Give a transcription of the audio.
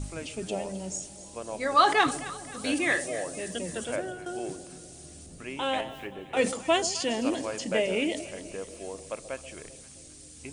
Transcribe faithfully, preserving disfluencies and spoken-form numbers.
Thanks for joining us. You're welcome to be here. Uh, our question today